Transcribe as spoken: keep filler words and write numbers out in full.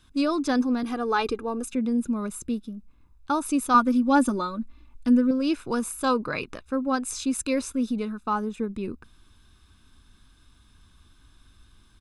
The old gentleman had alighted while Mister Dinsmore was speaking. Elsie saw that he was alone, and the relief was so great that for once she scarcely heeded her father's rebuke.